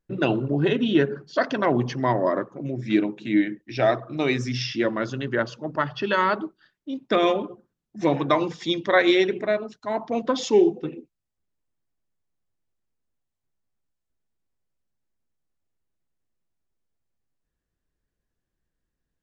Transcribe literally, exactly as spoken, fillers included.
não morreria. Só que na última hora, como viram que já não existia mais universo compartilhado, então vamos dar um fim para ele para não ficar uma ponta solta.